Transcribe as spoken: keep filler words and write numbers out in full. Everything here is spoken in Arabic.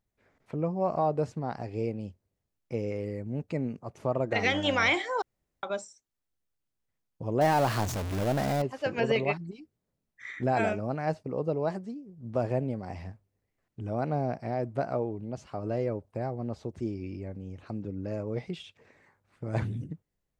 فاللي هو اقعد اسمع اغاني، إيه ممكن اتفرج تغني على. معاها ولا بس؟ والله على حسب، لو انا قاعد في حسب الاوضه مزاجك. لوحدي. لا لا، اه. لو انا قاعد في الاوضه لوحدي بغني معاها. لو انا قاعد بقى والناس حواليا وبتاع وانا صوتي يعني الحمد لله وحش ف